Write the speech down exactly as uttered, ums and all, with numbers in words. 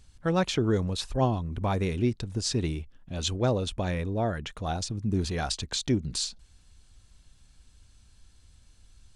Her lecture room was thronged by the elite of the city, as well as by a large class of enthusiastic students.